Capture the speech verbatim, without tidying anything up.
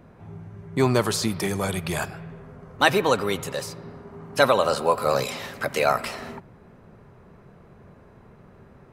You'll never see daylight again. My people agreed to this. Several of us woke early, prepped the Ark.